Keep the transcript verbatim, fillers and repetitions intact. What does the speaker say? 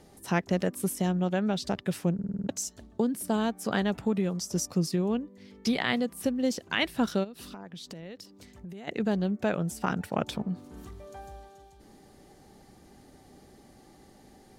Tag, der letztes Jahr im November stattgefunden hat, und zwar zu einer Podiumsdiskussion, die eine ziemlich einfache Frage stellt: Wer übernimmt bei uns Verantwortung?